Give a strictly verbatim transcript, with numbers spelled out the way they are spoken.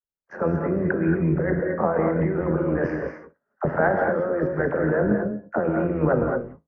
Something to embed our endurableness. A fat hero is better than a lean one.